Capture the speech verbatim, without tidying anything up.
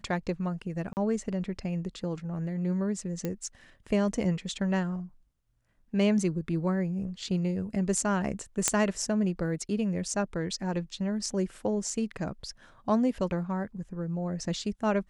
attractive monkey that always had entertained the children on their numerous visits failed to interest her now. Mamsie would be worrying, she knew, and besides, the sight of so many birds eating their suppers out of generously full seed cups only filled her heart with remorse as she thought of